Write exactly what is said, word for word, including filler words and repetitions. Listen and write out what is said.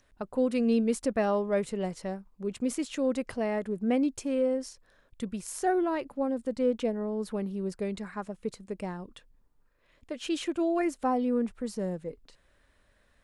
Accordingly, Mister Bell wrote a letter, which Missus Shaw declared with many tears to be so like one of the dear generals when he was going to have a fit of the gout, that she should always value and preserve it.